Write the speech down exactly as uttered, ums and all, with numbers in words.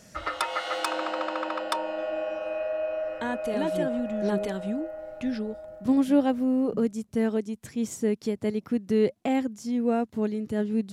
L'interview du, L'interview du jour. Bonjour à vous, auditeurs, auditrices qui êtes à l'écoute de R D W A pour l'interview